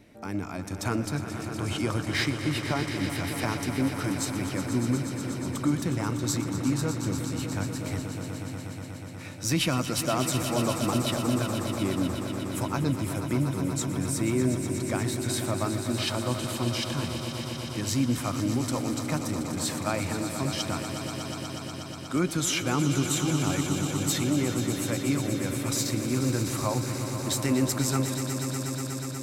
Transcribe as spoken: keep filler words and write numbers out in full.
Eine alte Tante, durch ihre Geschicklichkeit im Verfertigen künstlicher Blumen, und Goethe lernte sie in dieser Dürftigkeit kennen. Sicher hat es da zuvor noch manche andere gegeben, vor allem die Verbindung zu der Seelen- und Geistesverwandten Charlotte von Stein, der siebenfachen Mutter und Gattin des Freiherrn von Stein. Goethes schwärmende Zuneigung und zehnjährige Verehrung der faszinierenden Frau ist denn insgesamt